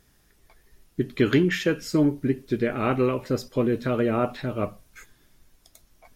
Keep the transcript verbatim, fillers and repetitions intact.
Mit Geringschätzung blickte der Adel auf das Proletariat herab.